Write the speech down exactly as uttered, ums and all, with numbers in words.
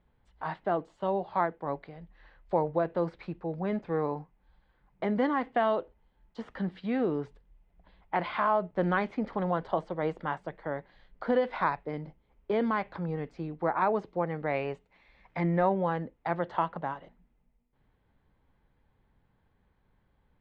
I felt so heartbroken for what those people went through. And then I felt just confused at how the nineteen twenty-one Tulsa Race Massacre could have happened in my community where I was born and raised, and no one ever talked about it.